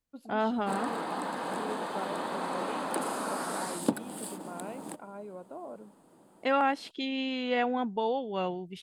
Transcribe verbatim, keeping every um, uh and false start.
Os Aham. vestidos que ele vai também, pra sair e tudo mais. Ai, eu adoro. Eu acho que é uma boa o